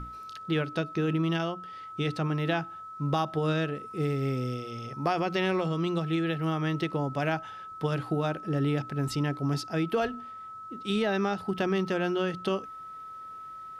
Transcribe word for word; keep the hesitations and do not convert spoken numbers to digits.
Libertad quedó eliminado y de esta manera va a poder, eh, va, va a tener los domingos libres nuevamente como para poder jugar la Liga Esperanzina como es habitual. Y además, justamente hablando de esto,